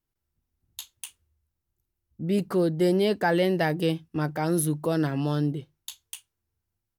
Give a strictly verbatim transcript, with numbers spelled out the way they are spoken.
Biko denye kalenda gị maka nzukọ na Mọnde.